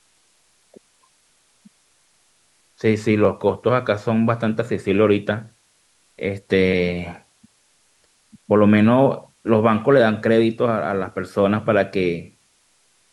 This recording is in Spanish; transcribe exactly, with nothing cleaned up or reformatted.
Sí, sí, los costos acá son bastante accesibles ahorita. Este, por lo menos los bancos le dan créditos a, a las personas para que